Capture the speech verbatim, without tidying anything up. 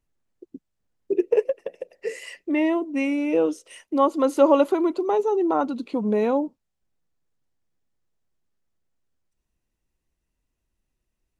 Meu Deus! Nossa, mas seu rolê foi muito mais animado do que o meu.